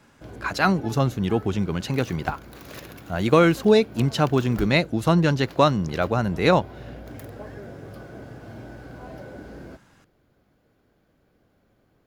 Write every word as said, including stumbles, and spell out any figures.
가장 우선순위로 보증금을 챙겨줍니다. 아, 이걸 소액 임차 보증금의 우선 변제권이라고 하는데요.